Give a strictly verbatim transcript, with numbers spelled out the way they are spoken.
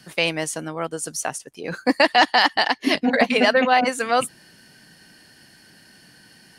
famous and the world is obsessed with you. Right? Otherwise, most